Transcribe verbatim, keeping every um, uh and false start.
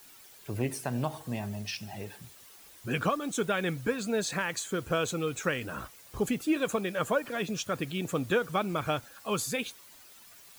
Du willst dann noch mehr Menschen helfen. Willkommen zu deinem Business Hacks für Personal Trainer. Profitiere von den erfolgreichen Strategien von Dirk Wannmacher aus sechzig...